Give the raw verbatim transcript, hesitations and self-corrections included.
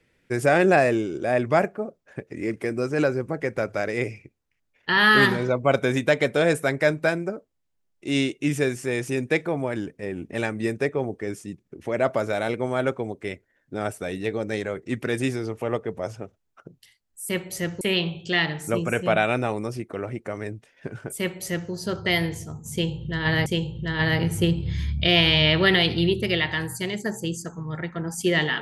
¿Ustedes saben la del, la del barco? Y el que no se la sepa que tataré. Uy, no, Ah, esa partecita que todos están cantando y, y se, se siente como el, el, el ambiente como que si fuera a pasar algo malo, como que no, hasta ahí llegó Nairobi. Y preciso, eso fue lo que pasó. se, se- sí, claro, Lo sí, sí. prepararon a uno psicológicamente. Se, se puso tenso, sí, la verdad, sí, la verdad que sí. Eh, bueno, y, y viste que la canción esa se hizo como reconocida, la,